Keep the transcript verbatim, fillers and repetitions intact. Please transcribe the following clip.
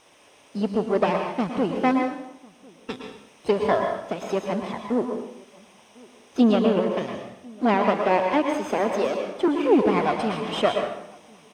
一步步的让对方，最后再携款坦路。今年六月份，墨尔本的 X 小姐就遇到了这样的事儿。